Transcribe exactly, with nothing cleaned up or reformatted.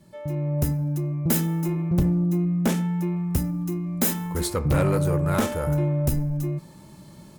Questa bella giornata